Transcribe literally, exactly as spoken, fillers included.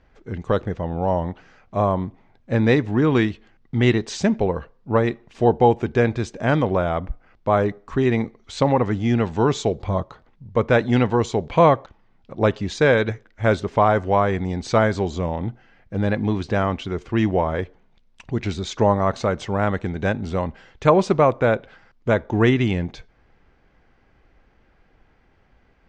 and correct me if I'm wrong, um, and they've really made it simpler, right, for both the dentist and the lab by creating somewhat of a universal puck. But that universal puck, like you said, has the five Y in the incisal zone, and then it moves down to the three Y, which is a strong oxide ceramic in the dentin zone. Tell us about that that gradient.